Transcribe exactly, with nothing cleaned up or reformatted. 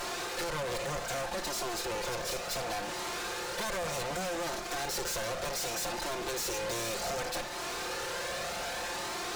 ถ้าเราเห็นว่าเราก็จะสู่สู่ความคิดเช่นนั้นถ้าเราเห็นด้วยว่าการศึกษาเป็นสิ่งสำคัญเป็นสิ่งดีควรจะ